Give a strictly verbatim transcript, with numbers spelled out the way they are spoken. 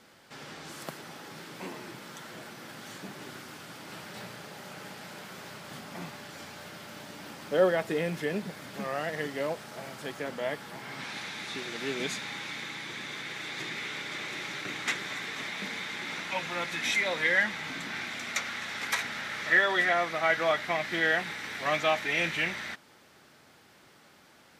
There we got the engine. Alright, here you go. I'll take that back. See if we can do this. Open up the shield here. Here we have the hydraulic pump here. Runs off the engine.